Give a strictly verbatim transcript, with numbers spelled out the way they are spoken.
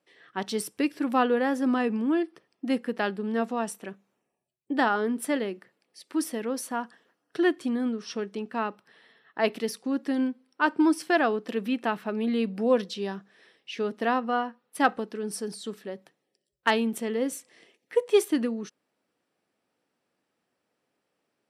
Acest spectru valorează mai mult decât al dumneavoastră." "Da, înțeleg," spuse Rosa, clătinând ușor din cap. "Ai crescut în atmosfera otrăvită a familiei Borgia și otrava ți-a pătruns în suflet. Ai înțeles cât este de ușor